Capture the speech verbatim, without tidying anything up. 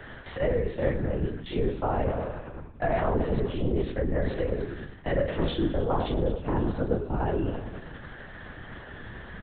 Segregated cheers by a health as a genius for nursing and a passion for watching the cast of the body.